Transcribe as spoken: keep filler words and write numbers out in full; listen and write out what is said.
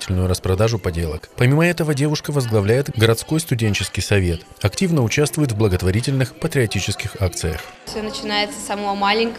распродажу поделок. Помимо этого, девушка возглавляет городской студенческий совет, активно участвует в благотворительных патриотических акциях. Все начинается с самого маленького.